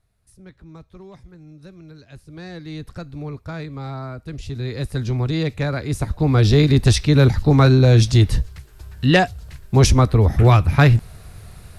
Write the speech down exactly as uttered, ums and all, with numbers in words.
اسمك مطروح من ضمن الاسماء اللي يتقدموا القائمه تمشي لرئاسه الجمهوريه كرئيس حكومه جاي لتشكيل الحكومه الجديد. لا مش مطروح، واضح. هاي